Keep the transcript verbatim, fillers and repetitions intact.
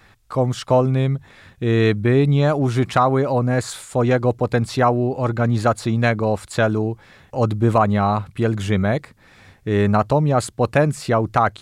szkolnym, by nie użyczały one swojego potencjału organizacyjnego w celu odbywania pielgrzymek. Natomiast potencjał taki